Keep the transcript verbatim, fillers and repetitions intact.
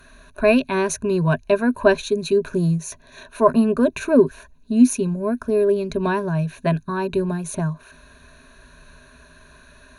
Pray ask me whatever questions you please, for in good truth you see more clearly into my life than I do myself.